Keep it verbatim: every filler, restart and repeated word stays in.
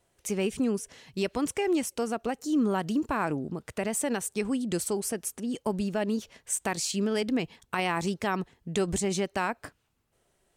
Wave News. Japonské město zaplatí mladým párům, které se nastěhují do sousedství obývaných staršími lidmi. A já říkám, dobře, že tak?